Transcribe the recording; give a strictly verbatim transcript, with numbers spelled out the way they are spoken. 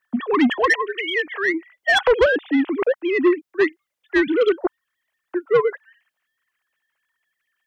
twenty twenty was an entry. After last season was the entry. Here's another question.